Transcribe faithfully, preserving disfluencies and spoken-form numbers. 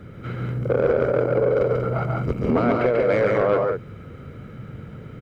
Uh, Mark Earhart.